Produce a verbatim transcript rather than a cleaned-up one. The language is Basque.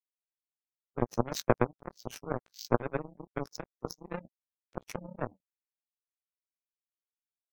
Pertsonezkoen prozesuak zerebroko pertzeptuz diren pertsonaia.